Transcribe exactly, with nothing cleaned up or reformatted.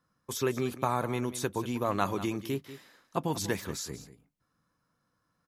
Posledních pár minut se podíval na hodinky a povzdechl si.